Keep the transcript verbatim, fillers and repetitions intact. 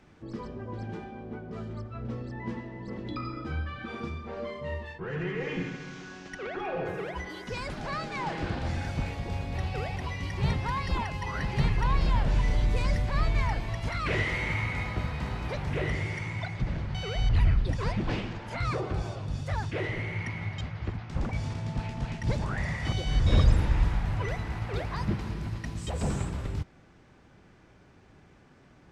Ready? Go! 이제 파이어! 이제 파이어! 이제 파이어! 이제 파이어!